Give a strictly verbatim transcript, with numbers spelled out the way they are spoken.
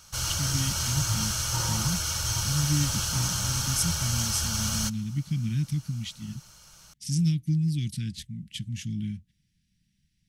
Bir kameraya takılmış diye. Sizin haklarınız ortaya çık çıkmış oluyor.